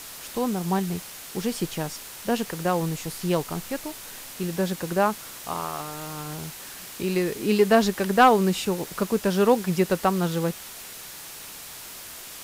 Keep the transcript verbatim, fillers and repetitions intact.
что он нормальный уже сейчас. Даже когда он еще съел конфету, или даже когда, а, или, или даже когда он еще какой-то жирок где-то там на животе